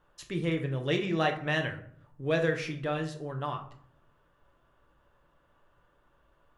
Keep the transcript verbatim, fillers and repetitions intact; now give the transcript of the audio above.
behave in a ladylike manner, whether she does or not.